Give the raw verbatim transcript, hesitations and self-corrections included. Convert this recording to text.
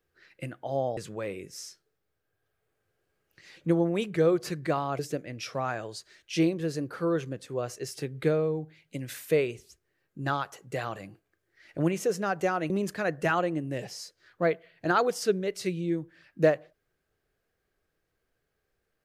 in all his ways. You know, when we go to God, wisdom in trials, James's encouragement to us is to go in faith, not doubting. And when he says not doubting, he means kind of doubting in this, right? And I would submit to you that